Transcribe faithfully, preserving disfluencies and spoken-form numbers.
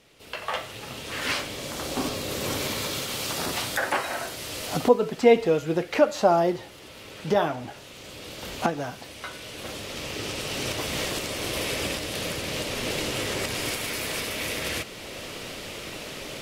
I put the potatoes with the cut side down, like that.